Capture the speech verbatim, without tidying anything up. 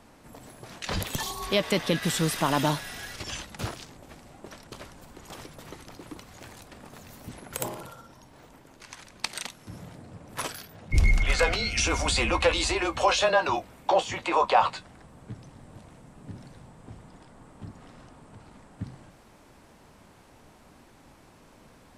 Il y a peut-être quelque chose par là-bas. Les amis, je vous ai localisé le prochain anneau. Consultez vos cartes.